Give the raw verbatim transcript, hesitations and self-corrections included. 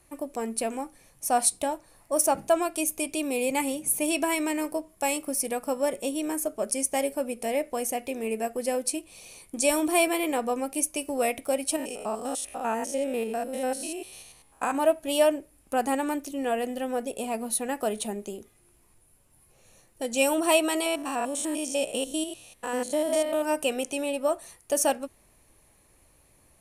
को पंचम षष्ठ और सप्तम किस्तीटी मिलना से भाई मानू खुशीर खबर एही मास पच्चीस तारीख भितर पैसाटी मिलवा जाउछि। जो भाई माने नवम किस्ती को वेट करिछथि आमर प्रिय प्रधानमंत्री नरेंद्र मोदी यह घोषणा करिछथि। तो जो भाई माने भाबुछथि जे एही पाँच हजार टका केमिति मिलिबो तो सर्व